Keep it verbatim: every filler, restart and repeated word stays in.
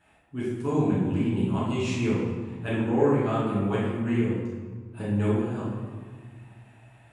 with foeman leaning on his shield, and roaring on him when he reeled, and no help.